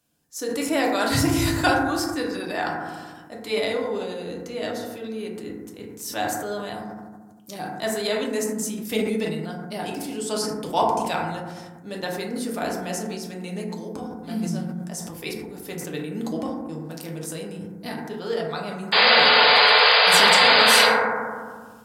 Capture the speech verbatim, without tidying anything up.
Så det kan jeg godt, det kan jeg godt huske det, det der. At det er jo, det er jo selvfølgelig et, et, et svært sted at være. Ja. Altså jeg vil næsten sige, find nye veninder. Ja. Ikke fordi du så skal droppe de gamle, men der findes jo faktisk masservis venindegrupper. Man mm. ligesom, altså på Facebook findes der venindegrupper, jo man kan melde sig ind i. Ja. Det ved jeg, at mange af mine grupper. Altså jeg tror også,